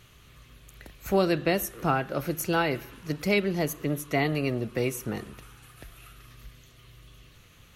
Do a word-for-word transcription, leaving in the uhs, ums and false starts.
For the best part of its life, the table has been standing in the basement.